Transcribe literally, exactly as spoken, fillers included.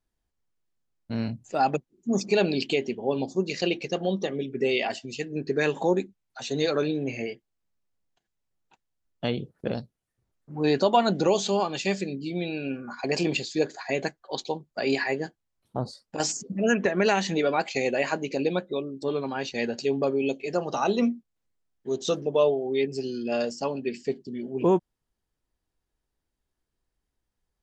امم. فبس مشكله من الكاتب، هو المفروض يخلي الكتاب ممتع من البدايه عشان يشد انتباه القارئ عشان يقرا ليه النهايه. ايوه فعلا. وطبعا الدراسه انا شايف ان دي من الحاجات اللي مش هتفيدك في حياتك اصلا في اي حاجه، حصل. بس لازم تعملها عشان يبقى معاك شهاده. اي حد يكلمك يقول تقول له انا معايا شهاده، تلاقيهم بقى بيقول لك ايه ده متعلم، وتصدموا بقى وينزل ساوند افكت بيقول.